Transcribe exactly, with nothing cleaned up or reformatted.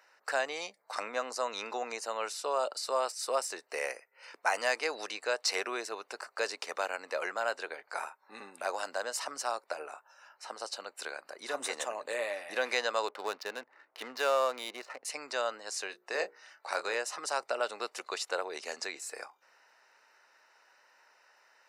북한이 광명성 인공위성을 쏘아, 쏘아, 쏘았을 때 만약에 우리가 제로에서부터 그까지 개발하는데 얼마나 들어갈까라고 음. 한다면 삼, 사억 달러, 삼, 사천억 들어간다. 이런 개념. 네. 이런 개념하고 두 번째는 김정일이 생전했을 때 과거에 삼, 사억 달러 정도 들 것이다라고 얘기한 적이 있어요.